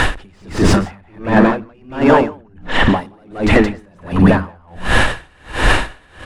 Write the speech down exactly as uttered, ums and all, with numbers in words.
pieces of man, my own, my light is that way now.